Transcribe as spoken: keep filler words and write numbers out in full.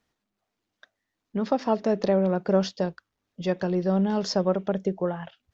No fa falta treure la crosta, ja que li dóna el sabor particular.